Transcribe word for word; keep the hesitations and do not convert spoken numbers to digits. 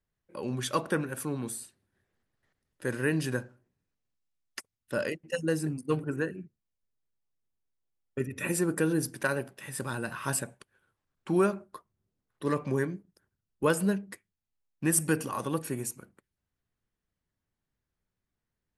ومش اكتر من ألفين ونص، في الرينج ده. فانت لازم نظام غذائي. بتتحسب الكالوريز بتاعتك، بتتحسب على حسب طولك. طولك مهم، وزنك، نسبة العضلات في جسمك.